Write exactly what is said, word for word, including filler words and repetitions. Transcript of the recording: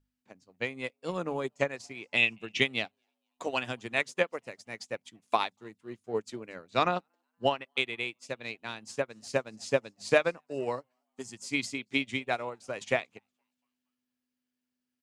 Pennsylvania, Illinois, Tennessee, and Virginia. Call one eight hundred next step or text next step to five three three four two in Arizona, one eight eight eight, seven eight nine, seven seven seven seven, or visit c c p g dot org slash chat.